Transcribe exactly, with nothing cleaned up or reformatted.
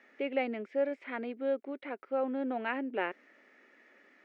देग्लाय नोंसोर सानैबो गु थाखोआवनो नङा होनब्ला?